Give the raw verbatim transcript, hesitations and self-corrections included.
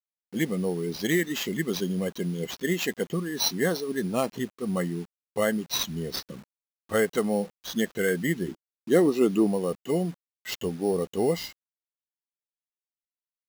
либо новое зрелище, либо занимательная встреча, которые связывали накрепко мою память с местом. Поэтому с некоторой обидой я уже думал о том, что город Ош